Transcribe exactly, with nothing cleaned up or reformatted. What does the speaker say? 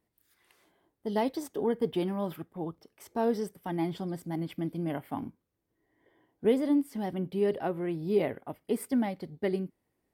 The latest Auditor General's report exposes the financial mismanagement in Merafong. Residents who have endured over a year of estimated billing